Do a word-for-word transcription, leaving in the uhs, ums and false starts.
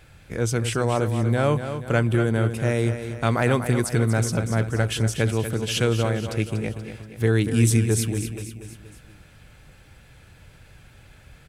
as I'm sure a lot of you know, but I'm doing okay. Um, I don't think it's going to mess up my production schedule for the show, though I am taking it very easy this week.